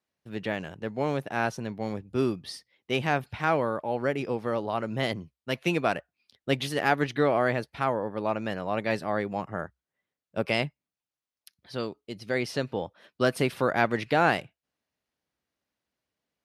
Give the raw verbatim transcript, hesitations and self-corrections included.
vagina. They're born with ass and they're born with boobs. They have power already over a lot of men. Like, think about it. Like, just an average girl already has power over a lot of men. A lot of guys already want her. Okay? So, it's very simple. Let's say for average guy,